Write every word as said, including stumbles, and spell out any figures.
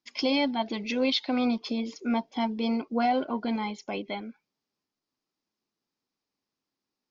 It is clear that the Jewish communities must have been well organized by then.